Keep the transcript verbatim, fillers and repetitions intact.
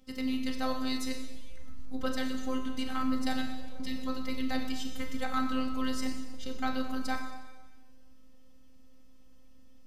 যেতে নির্দেশ দেওয়া হয়েছে। উপাচার্য ফরিদুদ্দিন আহমেদ জানান, যে পদত্যাগের দাবিতে শিক্ষার্থীরা আন্দোলন করেছেন সে প্রাধ্যক্ষ